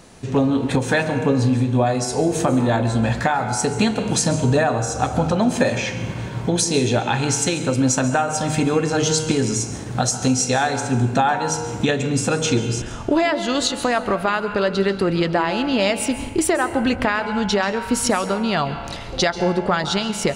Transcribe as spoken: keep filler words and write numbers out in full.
plano, que ofertam planos individuais ou familiares no mercado, setenta por cento delas a conta não fecha. Ou seja, a receita, as mensalidades são inferiores às despesas assistenciais, tributárias e administrativas. O reajuste foi aprovado pela diretoria da A N S e será publicado no Diário Oficial da União. De acordo com a agência,